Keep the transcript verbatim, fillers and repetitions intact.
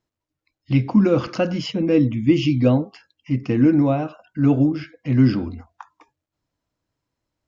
Les couleurs traditionnelles du Vejigant étaient le noir, le rouge et le jaune.